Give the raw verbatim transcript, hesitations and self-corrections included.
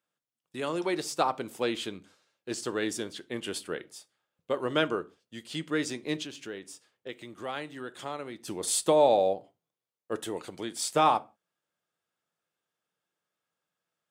The only way to stop inflation is to raise in- interest rates. But remember, you keep raising interest rates, it can grind your economy to a stall or to a complete stop.